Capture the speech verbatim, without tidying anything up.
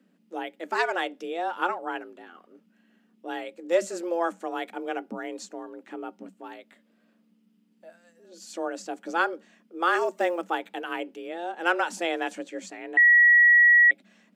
like, if I have an idea, I don't write them down. Like, this is more for, like, I'm going to brainstorm and come up with, like, uh, sort of stuff. Because I'm, my whole thing with, like, an idea, and I'm not saying that's what you're saying. Like,